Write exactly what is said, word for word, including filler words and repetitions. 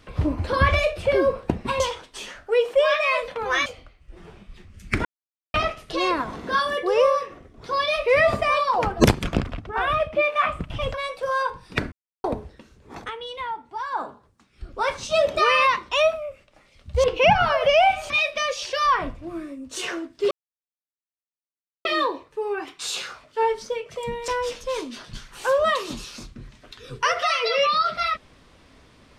Cut it to and refill it. Next cake, yeah. Go into a toilet. Here's that right pickaxe cake into a bowl. I mean a bowl. Let's shoot that. In the here it is. In the shot. One, two, three, two, four, five, six, seven, nine, ten, eleven. Okay, we all got.